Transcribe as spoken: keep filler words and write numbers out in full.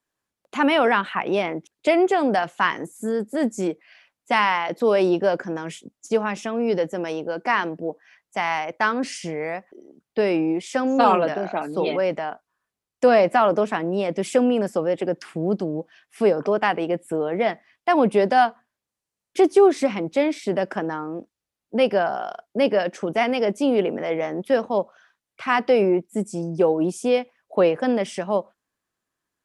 他没有让海燕真正的反思自己在作为一个可能是计划生育的这么一个干部，在当时对于生命的所谓的对造了多少孽，对生命的所谓的这个荼毒负有多大的一个责任。但我觉得这就是很真实的，可能那个那个处在那个境遇里面的人，最后他对于自己有一些悔恨的时候，